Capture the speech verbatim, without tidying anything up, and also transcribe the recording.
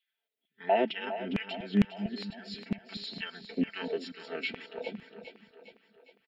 Marder behielt diesen Posten bis zu seinem Tode als Gesellschafter an.